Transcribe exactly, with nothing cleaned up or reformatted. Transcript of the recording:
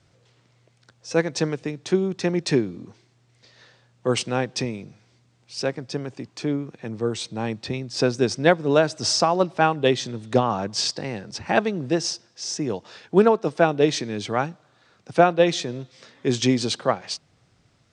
Second Timothy two, Timothy two, verse nineteen. Second Timothy two and verse nineteen says this, nevertheless, the solid foundation of God stands, having this seal. We know what the foundation is, right? The foundation is Jesus Christ.